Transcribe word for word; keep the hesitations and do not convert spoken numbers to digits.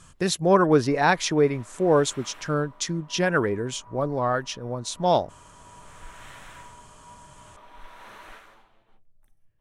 This motor was the actuating force which turned two generators, one large and one small.